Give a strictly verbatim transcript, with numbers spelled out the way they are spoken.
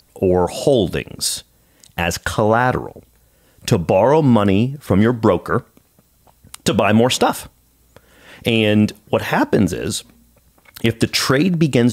or holdings as collateral to borrow money from your broker to buy more stuff. And what happens is, if the trade begins